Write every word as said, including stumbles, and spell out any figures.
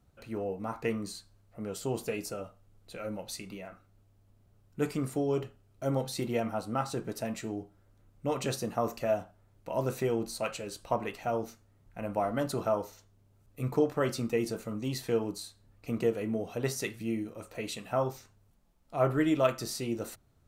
your mappings from your source data to OMOP C D M. Looking forward, OMOP C D M has massive potential, not just in healthcare, but other fields such as public health and environmental health. Incorporating data from these fields can give a more holistic view of patient health. I would really like to see the